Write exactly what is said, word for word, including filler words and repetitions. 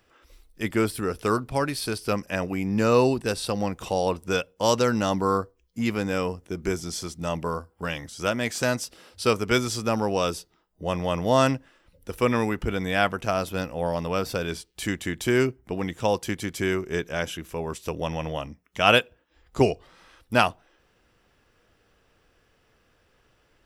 It goes through a third-party system, and we know that someone called the other number even though the business's number rings. Does that make sense? So if the business's number was one one one, the phone number we put in the advertisement or on the website is two two two, but when you call two two two, it actually forwards to one one one. Got it? Cool. Now,